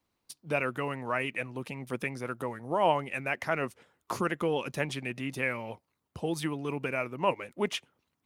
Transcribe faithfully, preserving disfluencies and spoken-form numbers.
that are going right and looking for things that are going wrong. And that kind of critical attention to detail pulls you a little bit out of the moment, which